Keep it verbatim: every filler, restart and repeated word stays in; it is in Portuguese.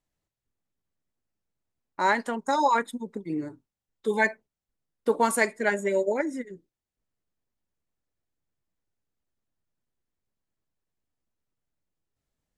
Ah, então tá ótimo, prima. Tu vai, tu consegue trazer hoje?